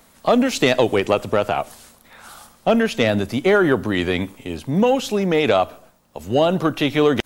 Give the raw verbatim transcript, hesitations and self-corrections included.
Understand, oh wait, let the breath out. Understand that the air you're breathing is mostly made up of one particular gas.